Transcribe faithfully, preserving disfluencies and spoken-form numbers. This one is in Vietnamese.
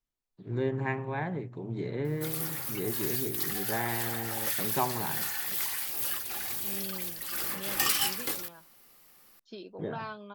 Lên hăng quá thì cũng dễ dễ dễ bị người ta tấn công lại. Ừ, nghe cũng thú vị nhỉ. Chị cũng Dạ. đang